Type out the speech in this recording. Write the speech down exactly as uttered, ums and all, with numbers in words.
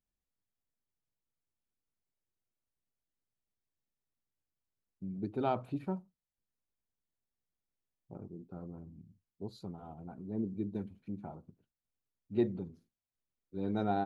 بتلعب فيفا؟ طيب انت، بص انا انا جامد جدا في الفيفا على فكره، جدا. لان انا